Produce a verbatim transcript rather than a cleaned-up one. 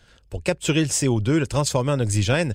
pour capturer le C O deux, le transformer en oxygène.